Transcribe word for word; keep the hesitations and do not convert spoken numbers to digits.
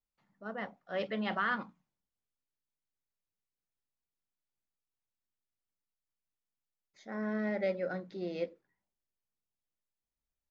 ว่าแบบเอ้ยเป็นไงบ้างใช่เรียนอยู่อังกฤษ